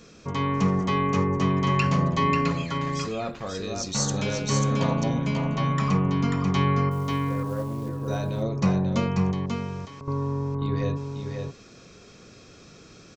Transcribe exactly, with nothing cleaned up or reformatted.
So that part so is you start as you start normal. That note, that note. You hit, you hit.